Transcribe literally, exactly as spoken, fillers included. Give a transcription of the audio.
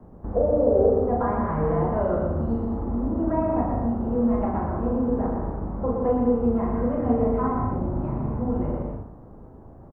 โอ้จะตายหายแล้วเอออีที่แม่แบบอีอีทำงานกับต่างประเทศนี่คือแบบสุดไปจริงๆอ่ะคือไม่เคยเจอชาติอย่างเงี้ยพูดเลย